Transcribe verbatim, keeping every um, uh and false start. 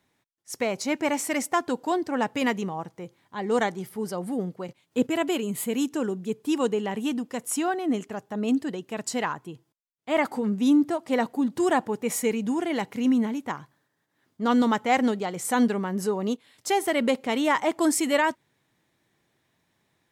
specie per essere stato contro la pena di morte, allora diffusa ovunque, e per aver inserito l'obiettivo della rieducazione nel trattamento dei carcerati. Era convinto che la cultura potesse ridurre la criminalità. Nonno materno di Alessandro Manzoni, Cesare Beccaria è considerato